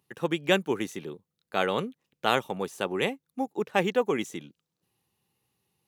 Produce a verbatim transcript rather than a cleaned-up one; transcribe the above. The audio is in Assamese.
পদাৰ্থবিজ্ঞান পঢ়িছিলোঁ কাৰণ তাৰ সমস্যাবোৰে মোক উৎসাহিত কৰিছিল।